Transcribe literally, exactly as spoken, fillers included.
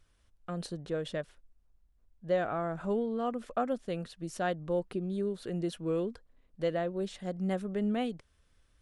answered Joseph. "There are a whole lot of other things beside balky mules in this world that I wish had never been made."